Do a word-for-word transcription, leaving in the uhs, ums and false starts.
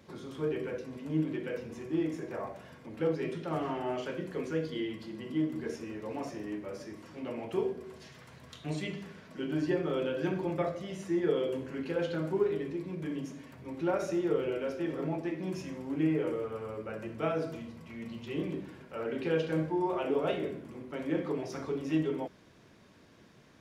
que ce soit des platines vinyles ou des platines C D, et cetera. Donc là, vous avez tout un chapitre comme ça qui est, qui est dédié donc, à ces, vraiment à ces, bah, ces fondamentaux. Ensuite, le deuxième, la deuxième grande partie, c'est euh, donc le calage tempo et les techniques de mix. Donc là, c'est euh, l'aspect vraiment technique, si vous voulez, euh, bah, des bases du, du DJing. Euh, le calage tempo à l'oreille, donc manuel, comment synchroniser deux morceaux.